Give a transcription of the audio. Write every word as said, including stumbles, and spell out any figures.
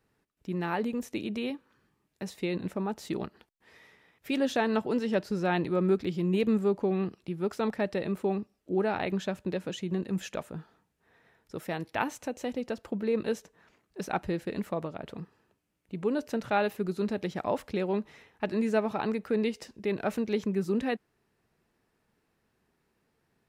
Die naheliegendste Idee? Es fehlen Informationen. Viele scheinen noch unsicher zu sein über mögliche Nebenwirkungen, die Wirksamkeit der Impfung oder Eigenschaften der verschiedenen Impfstoffe. Sofern das tatsächlich das Problem ist, ist Abhilfe in Vorbereitung. Die Bundeszentrale für gesundheitliche Aufklärung hat in dieser Woche angekündigt, den öffentlichen Gesundheits-